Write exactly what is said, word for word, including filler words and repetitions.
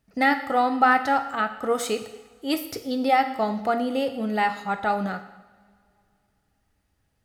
घटनाक्रमबाट आक्रोशित, east India कम्पनीले उनलाई हटाउन